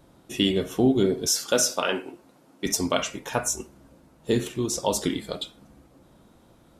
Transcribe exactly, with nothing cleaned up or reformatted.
fähige Vogel ist Fressfeinden, wie zum Beispiel Katzen, hilflos ausgeliefert.